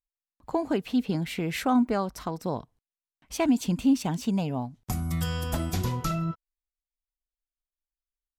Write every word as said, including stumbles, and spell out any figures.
工会批评是双标操作。下面请听详细内容。